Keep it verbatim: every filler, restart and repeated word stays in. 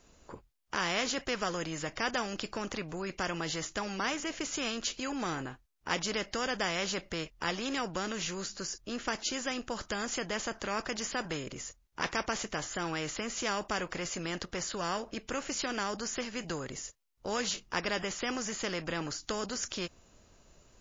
A E G P valoriza cada um que contribui para uma gestão mais eficiente e humana. A diretora da E G P, Aline Albano Justus, enfatiza a importância dessa troca de saberes. A capacitação é essencial para o crescimento pessoal e profissional dos servidores. Hoje, agradecemos e celebramos todos que